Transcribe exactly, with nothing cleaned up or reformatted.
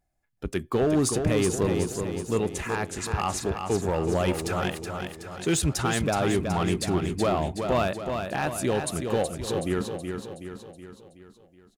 But the goal the is goal to pay as little, as little, little tax as possible over a lifetime. So there's some time value of money to it as well, but that's the ultimate goal. So if you're